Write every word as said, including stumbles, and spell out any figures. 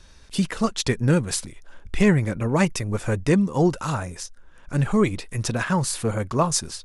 He clutched it nervously, peering at the writing with her dim old eyes, and hurried into the house for her glasses.